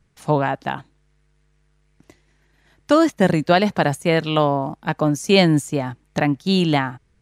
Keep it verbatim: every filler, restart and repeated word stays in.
fogata. Todo este ritual es para hacerlo a conciencia, tranquila,